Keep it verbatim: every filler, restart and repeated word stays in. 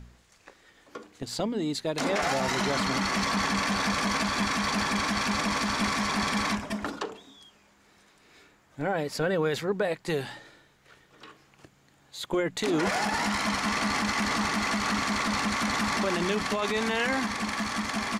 Because some of these got a head valve adjustment. Alright, so anyways, we're back to square two. Putting a new plug in there.